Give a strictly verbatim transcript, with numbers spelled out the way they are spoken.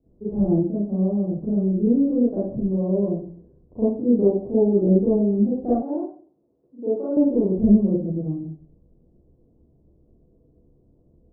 안 써서 그러면 유리그릇 같은 거 거기 넣고 냉동했다가 이제 꺼내도 되는 거죠, 그럼.